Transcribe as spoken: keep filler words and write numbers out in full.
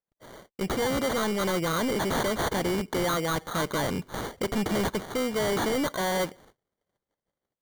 Interior Design one oh one is a self-study D I Y program. It contains the full version of